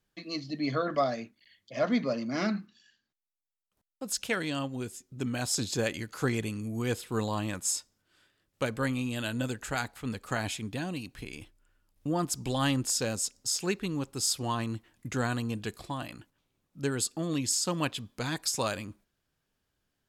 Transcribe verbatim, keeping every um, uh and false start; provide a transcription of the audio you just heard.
needs to be heard by everybody, man. Let's carry on with the message that you're creating with Reliance by bringing in another track from the Crashing Down E P. Once Blind says, sleeping with the swine, drowning in decline. There is only so much backsliding.